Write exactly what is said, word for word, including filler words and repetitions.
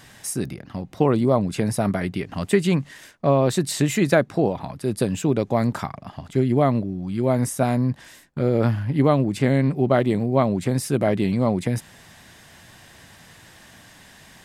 四点，破了一万五千三百点，最近呃是持续在破这整数的关卡了，就一万五、一万三、呃一万五千五百点、一万五千四百点、一万五千。